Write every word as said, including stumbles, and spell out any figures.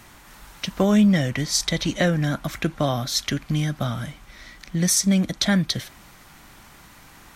The boy noticed that the owner of the bar stood nearby, listening attentively.